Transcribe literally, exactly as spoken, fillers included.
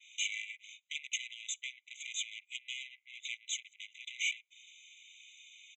So, being a journalist, being a professor, and being able to sort of give leadership